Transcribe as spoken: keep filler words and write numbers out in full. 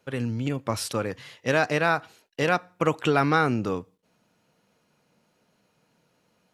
Il mio pastore. Era era era proclamando